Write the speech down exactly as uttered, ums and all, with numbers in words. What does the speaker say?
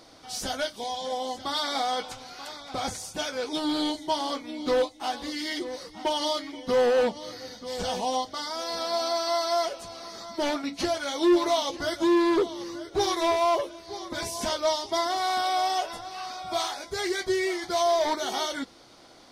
سر قامت بستر او ماند و علی ماند و شهامت منکر او را بگو برو به سلامت وعده دیدار هر